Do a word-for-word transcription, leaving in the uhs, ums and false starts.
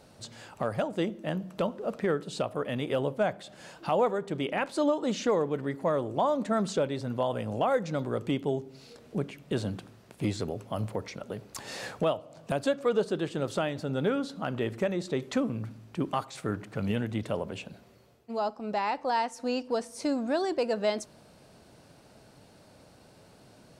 are healthy and don't appear to suffer any ill effects. However, to be absolutely sure would require long-term studies involving a large number of people, which isn't feasible, unfortunately. Well, that's it for this edition of Science in the News. I'm Dave Kenny. Stay tuned to Oxford Community Television. Welcome back. Last week was two really big events.